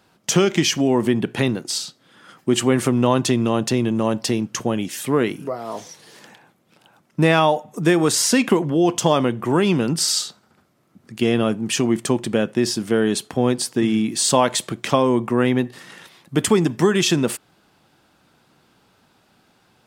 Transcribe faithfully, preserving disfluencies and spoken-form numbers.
Turkish War of Independence, which went from nineteen nineteen to nineteen twenty-three. Wow. Now, there were secret wartime agreements. Again, I'm sure we've talked about this at various points. The Sykes-Picot Agreement between the British and the